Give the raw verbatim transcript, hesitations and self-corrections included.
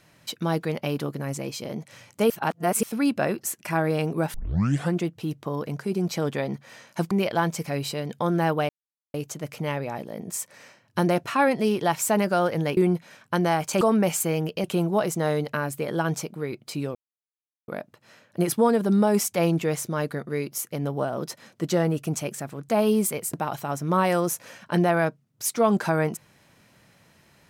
migrant aid organisation. They've uh, there's three boats carrying roughly one hundred people, including children, have gone the Atlantic Ocean on their way to the Canary Islands. And they apparently left Senegal in late June, and they're gone missing in what is known as the Atlantic route to Europe. And it's one of the most dangerous migrant routes in the world. The journey can take several days, it's about a thousand miles, and there are strong currents.